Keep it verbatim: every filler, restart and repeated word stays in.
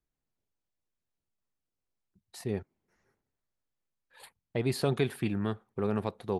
Sì. Hai visto anche il film? Quello che hanno fatto dopo?